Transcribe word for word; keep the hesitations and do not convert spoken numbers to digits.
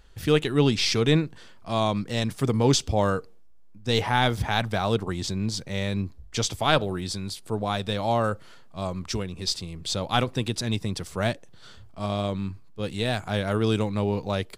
I feel like it really shouldn't. Um, and for the most part, they have had valid reasons and justifiable reasons for why they are um, joining his team. So I don't think it's anything to fret. Um, but yeah, I, I really don't know what, like